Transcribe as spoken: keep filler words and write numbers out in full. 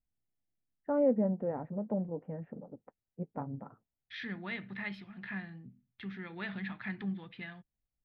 商业片对啊，什么动作片什么的，一般吧。是我也不太喜欢看，就是我也很少看动作片。